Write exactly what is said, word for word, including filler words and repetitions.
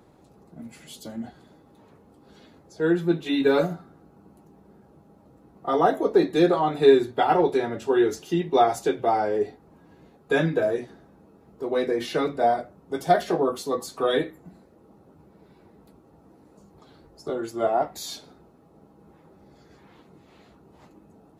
Interesting. So here's Vegeta. I like what they did on his battle damage where he was ki blasted by Dende. The way they showed that. The texture works looks great. So there's that.